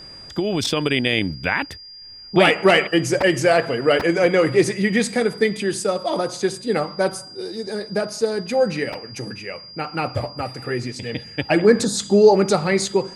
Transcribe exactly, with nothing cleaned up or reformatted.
school with somebody named that? Wait. Right, right, Ex- exactly, right. And I know you just kind of think to yourself, "Oh, that's just you know, that's uh, that's uh, Giorgio, Giorgio, not not the not the craziest name." I went to school. I went to high school.